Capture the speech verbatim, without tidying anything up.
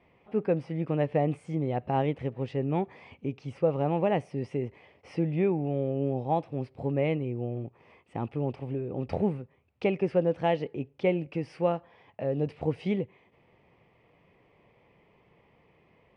Un peu comme celui qu'on a fait à Annecy, mais à Paris très prochainement, et qui soit vraiment voilà ce, ce, ce lieu où on, où on rentre, où on se promène, et où on, c'est un peu on trouve, le, on trouve, quel que soit notre âge et quel que soit euh, notre profil,